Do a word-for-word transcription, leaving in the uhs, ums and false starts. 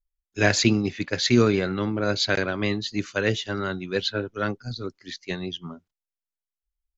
La significació i el nombre de sagraments difereixen en diverses branques del cristianisme.